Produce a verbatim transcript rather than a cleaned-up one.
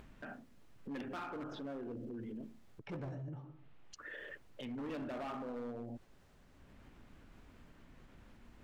nel Parco Nazionale del Pollino. Che bello! E noi andavamo